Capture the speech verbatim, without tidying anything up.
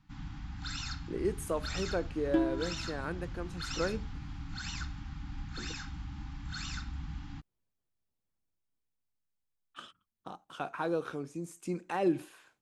لقيت صفحتك يا باشا. عندك كام سبسكرايب؟ حاجة وخمسين ستين ألف.